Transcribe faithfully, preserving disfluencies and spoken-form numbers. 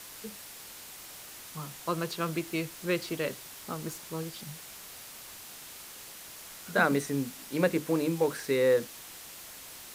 Ma, odmah će vam biti veći red. A, mislim, logično. Da, mislim, imati pun inbox je